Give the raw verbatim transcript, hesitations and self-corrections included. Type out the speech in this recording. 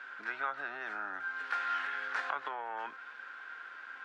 できませんね。うん。あと